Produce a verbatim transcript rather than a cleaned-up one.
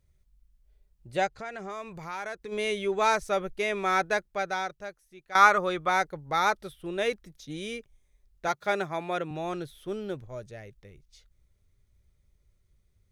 जखन हम भारतमे युवासभकेँ मादक पदार्थक शिकार होयबाक बात सुनैत छी तखन हमर मन सुन्न भऽ जाइत अछि।